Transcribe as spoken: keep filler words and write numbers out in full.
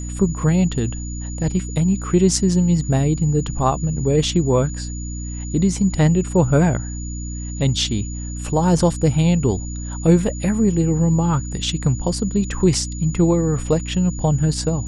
for granted that if any criticism is made in the department where she works, it is intended for her, and she flies off the handle over every little remark that she can possibly twist into a reflection upon herself.